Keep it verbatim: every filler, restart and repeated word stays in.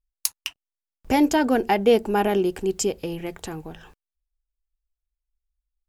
Pentagon adek maralik nitie ei rectangle.